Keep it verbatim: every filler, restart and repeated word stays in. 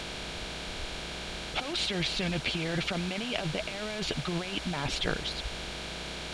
Posters soon appeared from many of the era's great masters.